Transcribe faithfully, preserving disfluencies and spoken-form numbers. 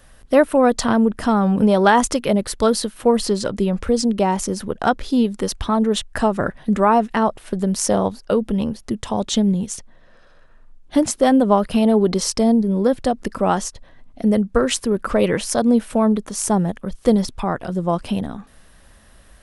Therefore, a time would come when the elastic and explosive forces of the imprisoned gases would upheave this ponderous cover and drive out for themselves openings through tall chimneys. Hence then the volcano would distend and lift up the crust, and then burst through a crater suddenly formed at the summit or thinnest part of the volcano.